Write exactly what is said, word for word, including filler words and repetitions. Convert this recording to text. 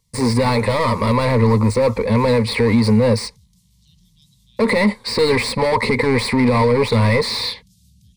This is .com. I might have to look this up. I might have to start using this. Okay, so there's small kickers, three dollars. Nice.